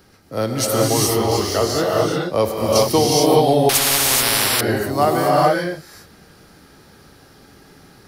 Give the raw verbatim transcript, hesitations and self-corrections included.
Нищо не може да се каже, включително в финале